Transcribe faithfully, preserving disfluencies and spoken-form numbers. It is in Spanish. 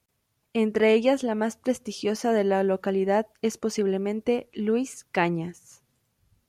Entre ellas la más prestigiosa de la localidad es posiblemente Luis Cañas.